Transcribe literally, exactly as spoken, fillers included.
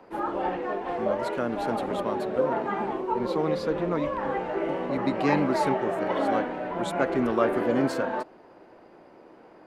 You know, this kind of sense of responsibility. And His Holiness said, you know, you, you begin with simple things like respecting the life of an insect.